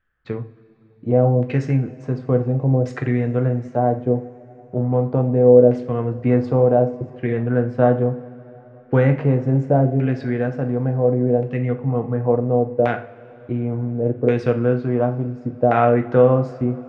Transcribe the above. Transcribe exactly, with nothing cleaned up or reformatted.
Yo. Y aunque se, se esfuercen como escribiendo el ensayo un montón de horas, pongamos diez horas escribiendo el ensayo, puede que ese ensayo les hubiera salido mejor y hubieran tenido como mejor nota y mm, el profesor los hubiera felicitado y todo, sí.